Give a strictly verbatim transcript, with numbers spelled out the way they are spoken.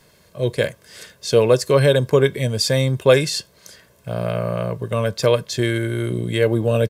Okay, so let's go ahead and put it in the same place. Uh, we're going to tell it to, yeah, we want to